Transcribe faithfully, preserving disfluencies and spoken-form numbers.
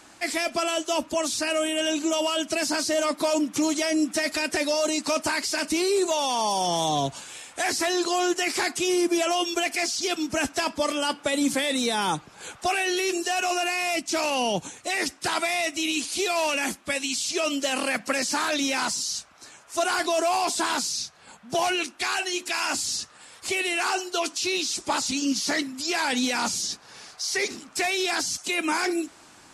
Para el dos por cero y en el global tres a cero concluyente, categórico, taxativo. Es el gol de Hakimi, el hombre que siempre está por la periferia, por el lindero derecho. Esta vez dirigió la expedición de represalias fragorosas, volcánicas, generando chispas incendiarias, centellas que man